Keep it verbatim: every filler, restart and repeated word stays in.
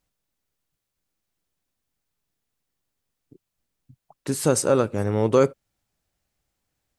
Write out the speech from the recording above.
كنت لسه اسالك يعني موضوع.